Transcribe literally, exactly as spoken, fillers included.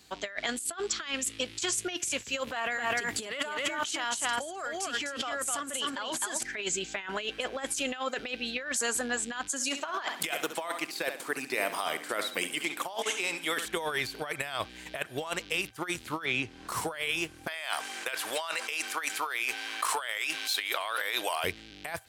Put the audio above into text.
out there, and sometimes it just makes you feel better, better to get it off your chest, chest or, or to hear, to about, hear about somebody, somebody else's else. crazy family. It lets you know that maybe yours isn't as nuts as you thought. Yeah, the bar gets set pretty damn high, trust me. You can call in your stories right now at one eight three three C R A Y F A M. That's one eight three three C R A Y, C R A Y, F